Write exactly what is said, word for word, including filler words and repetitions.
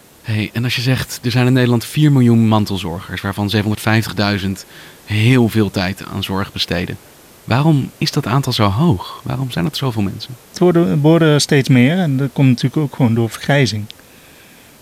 Hey, en als je zegt, er zijn in Nederland vier miljoen mantelzorgers, waarvan zevenhonderdvijftigduizend heel veel tijd aan zorg besteden. Waarom is dat aantal zo hoog? Waarom zijn dat zoveel mensen? Het worden, worden steeds meer en dat komt natuurlijk ook gewoon door vergrijzing.